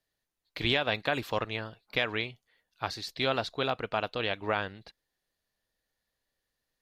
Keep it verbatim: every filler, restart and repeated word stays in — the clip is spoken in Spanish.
Criada en California, Carey asistió a la escuela preparatoria Grant.